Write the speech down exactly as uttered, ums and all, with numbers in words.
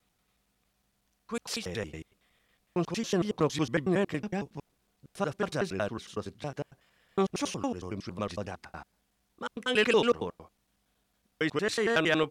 Questi sei consistono di proprio sbagliare che il capo fa da perdersi la sua settata. Non sono solo le sue malvagate, ma anche loro. Questi sei anni hanno